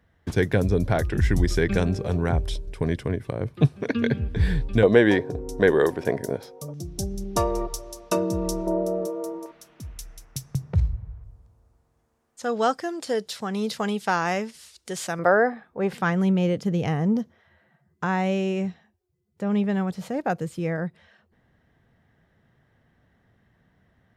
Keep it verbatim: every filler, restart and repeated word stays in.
Say Guns Unpacked, or should we say Guns Unwrapped twenty twenty-five? No, maybe, maybe we're overthinking this. So welcome to twenty twenty-five, December. We've finally made it to the end. I don't even know what to say about this year.